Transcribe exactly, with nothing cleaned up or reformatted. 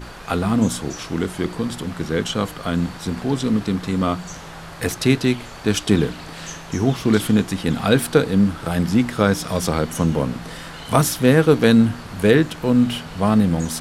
Alanus Hochschule für Kunst und Gesellschaft ein Symposium mit dem Thema Ästhetik der Stille. Die Hochschule findet sich in Alfter im Rhein-Sieg-Kreis außerhalb von Bonn. Was wäre, wenn Welt- und Wahrnehmungs